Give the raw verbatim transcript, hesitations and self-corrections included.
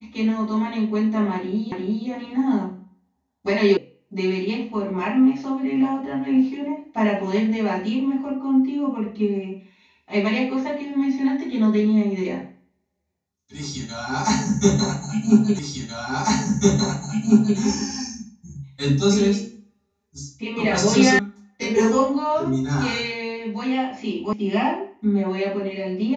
que no toman en cuenta María, María ni nada. Bueno, yo debería informarme sobre las otras religiones para poder debatir mejor contigo porque hay varias cosas que me mencionaste que no tenía idea. Rígida. Rígida. Entonces... Sí, mira, voy a... Te propongo terminar. que voy a... Sí, voy a investigar, me voy a poner al día